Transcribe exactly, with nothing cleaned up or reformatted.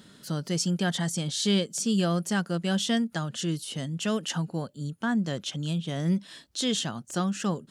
所最新调查显示，汽油价格飙升导致全州超过一半的成年人至少遭受